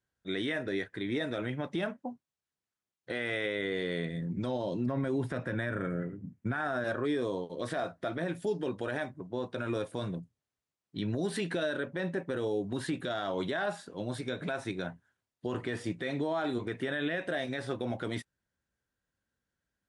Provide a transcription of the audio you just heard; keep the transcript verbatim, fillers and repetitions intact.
leyendo y escribiendo al mismo tiempo, eh, no, no me gusta tener nada de ruido. O sea, tal vez el fútbol, por ejemplo, puedo tenerlo de fondo. Y música de repente, pero música o jazz o música clásica. Porque si tengo algo que tiene letra, en eso como que me